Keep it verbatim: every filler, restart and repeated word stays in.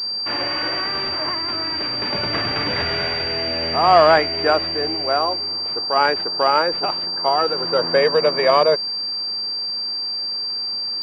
All right, Justin. Well, surprise, surprise. It's a car that was our favorite of the auto